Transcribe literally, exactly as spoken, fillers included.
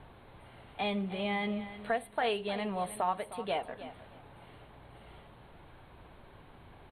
and then press play again and we'll solve it together.